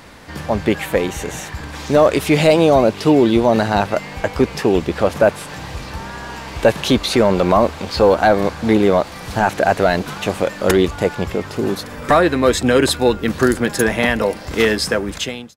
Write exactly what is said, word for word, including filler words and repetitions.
on big faces. You know, if you're hanging on a tool, you want to have a, a good tool, because that's that keeps you on the mountain. So I really want to have the advantage of a, a real technical tool. Probably the most noticeable improvement to the handle is that we've changed